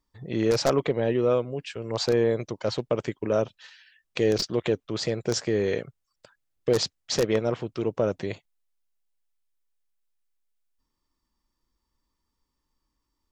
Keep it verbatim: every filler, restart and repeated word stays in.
y es algo que me ha ayudado mucho. No sé en tu caso particular qué es lo que tú sientes que pues se viene al futuro para ti.